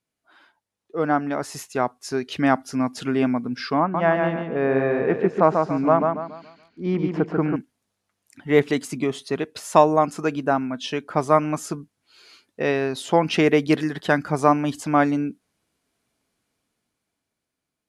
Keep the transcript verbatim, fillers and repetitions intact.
Önemli asist yaptı. Kime yaptığını hatırlayamadım şu an. Yani eee Efes aslında iyi bir takım refleksi gösterip sallantıda giden maçı kazanması, eee, son çeyreğe girilirken kazanma ihtimalinin